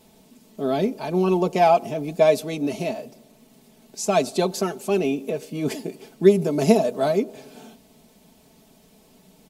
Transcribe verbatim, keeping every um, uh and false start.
All right? I don't want to look out and have you guys reading ahead. Besides, jokes aren't funny if you read them ahead, right?